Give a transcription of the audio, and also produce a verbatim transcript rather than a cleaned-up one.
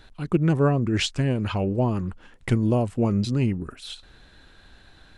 I could never understand how one can love one's neighbors.